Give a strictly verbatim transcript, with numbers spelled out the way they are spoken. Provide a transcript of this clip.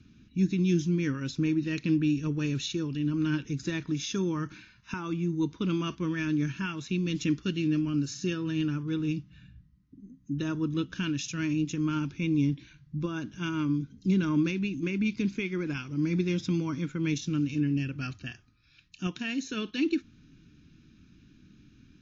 you can use mirrors. Maybe that can be a way of shielding. I'm not exactly sure how you will put them up around your house. He mentioned putting them on the ceiling. I really, that would look kind of strange in my opinion. But, um, you know, maybe, maybe you can figure it out, or maybe there's some more information on the internet about that. Okay, so thank you.